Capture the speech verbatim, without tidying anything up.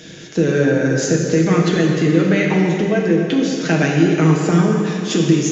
cette, cette éventualité-là, ben, on se doit de tous travailler ensemble sur des